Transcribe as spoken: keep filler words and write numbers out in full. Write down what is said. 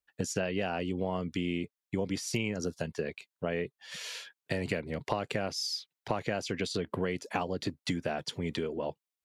It's that, yeah, you want to be, you want to be seen as authentic, right? And again, you know, podcasts, podcasts are just a great outlet to do that when you do it well.